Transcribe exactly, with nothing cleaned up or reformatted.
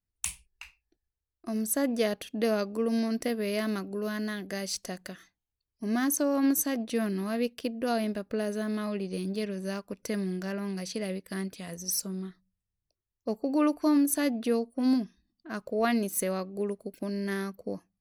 Omusajja atudde waggulu mu ntebe ey'amagulu ana aga kitaka. Mu maaso w'omusajja ono wabikkiddwawo empapula z'amawulire enjeru z'akutte mu ngalo nga kirabika nti azisoma. Okugulu kw'omusajja okumu akuwanise waggulu ku kunnaakwo.